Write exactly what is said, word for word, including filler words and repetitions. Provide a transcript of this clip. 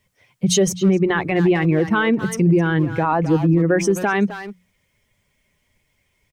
It's just, it's just maybe not going to be on your time. It's going to be on God's or the universe's time.